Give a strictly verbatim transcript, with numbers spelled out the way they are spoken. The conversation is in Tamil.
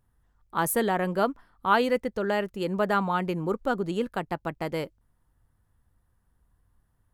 அசல் அரங்கம் ஆயிரத்து தொள்ளாயிரத்து எண்பதாம் ஆண்டின் முற்பகுதியில் கட்டப்பட்டது.